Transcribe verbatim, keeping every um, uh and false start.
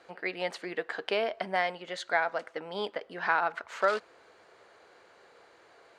ingredients for you to cook it, and then you just grab like the meat that you have frozen.